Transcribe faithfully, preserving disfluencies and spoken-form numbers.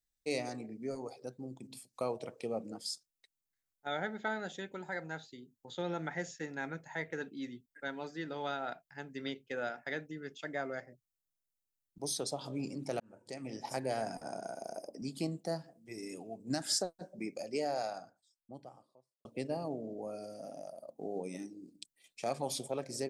يعني بيبيعوا وحدات ممكن تفكها وتركبها بنفسك. انا بحب فعلا اشتري كل حاجه بنفسي، خصوصا لما احس ان عملت حاجه كده بايدي، فاهم قصدي؟ اللي هو هاند ميد كده، الحاجات دي بتشجع الواحد. بص يا صاحبي، انت لما بتعمل الحاجة ليك انت ب... وبنفسك بيبقى ليها متعة خاصة كده و... ويعني مش عارف اوصفها لك ازاي.